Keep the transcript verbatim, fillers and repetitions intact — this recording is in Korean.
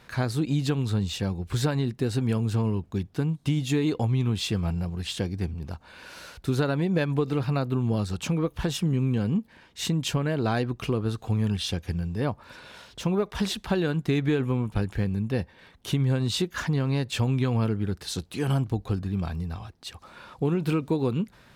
가수 이정선 씨하고 부산 일대에서 명성을 얻고 있던 디제이 어민호 씨의 만남으로 시작이 됩니다. 두 사람이 멤버들 하나둘 모아서 천구백팔십육 년 신촌의 라이브 클럽에서 공연을 시작했는데요. 천구백팔십팔 년 데뷔 앨범을 발표했는데 김현식, 한영애, 정경화를 비롯해서 뛰어난 보컬들이 많이 나왔죠. 오늘 들을 곡은